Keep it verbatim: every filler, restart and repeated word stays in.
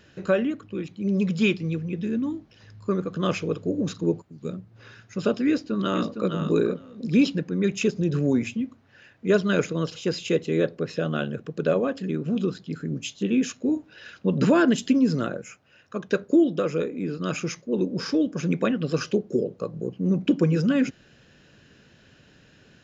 коллег, то есть нигде это не внедрено, кроме как нашего такого узкого круга, что, соответственно, как бы, есть, например, честный двоечник. Я знаю, что у нас сейчас в чате ряд профессиональных преподавателей, вузовских и учителей школ. Вот два, значит, ты не знаешь. Как-то Кол даже из нашей школы ушел, потому что непонятно, за что Кол. Как бы, ну, тупо не знаешь.